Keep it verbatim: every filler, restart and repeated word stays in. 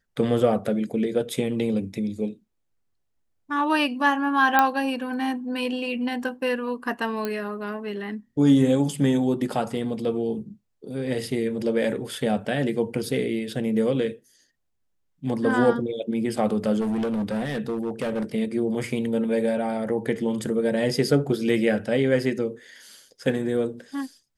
तो मजा आता बिल्कुल, एक अच्छी एंडिंग लगती बिल्कुल। हाँ, वो एक बार में मारा होगा हीरो ने, मेल लीड ने, तो फिर वो खत्म हो गया होगा विलन। वही है, उसमें वो दिखाते हैं मतलब वो ऐसे मतलब एयर उससे आता है हेलीकॉप्टर से ये सनी देओल है। मतलब वो हाँ। अपने आदमी के साथ होता है जो विलन होता है, तो वो क्या करते हैं कि वो मशीन गन वगैरह रॉकेट लॉन्चर वगैरह ऐसे सब कुछ लेके आता है ये वैसे तो, सनी देओल।